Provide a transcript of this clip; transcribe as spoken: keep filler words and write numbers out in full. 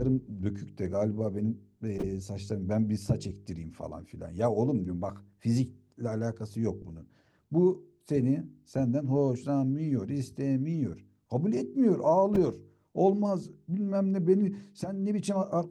saçlarım dökük de galiba benim e, saçlarım ben bir saç ektireyim falan filan. Ya oğlum diyorum bak fizikle alakası yok bunun. Bu seni senden hoşlanmıyor, istemiyor. Kabul etmiyor, ağlıyor. Olmaz bilmem ne beni sen ne biçim